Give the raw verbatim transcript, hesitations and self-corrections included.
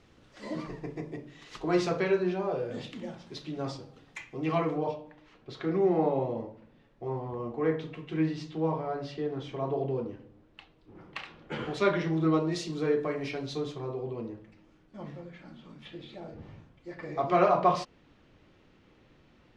Comment il s'appelle déjà euh, Espinasse. Espinasse. On ira le voir. Parce que nous, on, on collecte toutes les histoires anciennes sur la Dordogne. C'est pour ça que je vous demandais si vous n'avez pas une chanson sur la Dordogne. Non, pas de chanson spéciale. Il y a que... à part, à part...